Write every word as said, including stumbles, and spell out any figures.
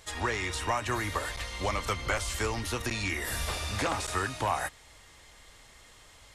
Raves Roger Ebert, one of the best films of the year, Gosford Park.